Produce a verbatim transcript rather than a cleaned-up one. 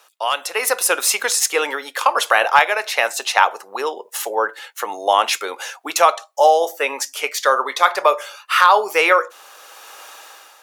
On today's episode of Secrets to Scaling Your E-Commerce Brand, I got a chance to chat with Will Ford from LaunchBoom. We talked all things Kickstarter. We talked about how they are